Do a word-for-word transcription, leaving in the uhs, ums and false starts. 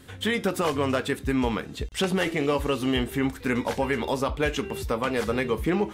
Czyli to, co oglądacie w tym momencie. Przez making of rozumiem film, w którym opowiem o zapleczu powstawania danego filmu